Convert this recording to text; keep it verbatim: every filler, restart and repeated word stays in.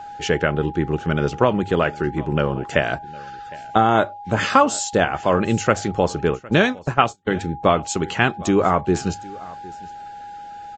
Shakedown Little People who come in and there's a problem, we kill like three people, no one will care. Uh, the house staff are an interesting possibility. Knowing that the house is going to be bugged, so we can't do our business